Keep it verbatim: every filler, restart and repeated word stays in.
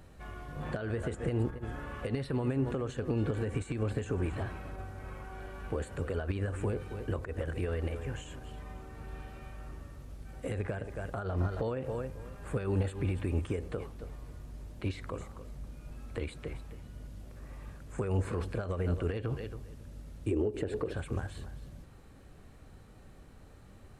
Tal vez estén en ese momento los segundos decisivos de su vida, puesto que la vida fue lo que perdió en ellos. Edgar Allan Poe fue un espíritu inquieto, díscolo, triste. Fue un frustrado aventurero y muchas cosas más.